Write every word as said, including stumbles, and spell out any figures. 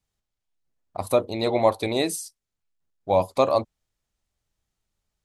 اختار انياجو مارتينيز واختار